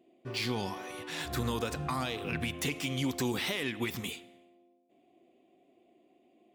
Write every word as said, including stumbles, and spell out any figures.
Joy to know that I'll be taking you to hell with me.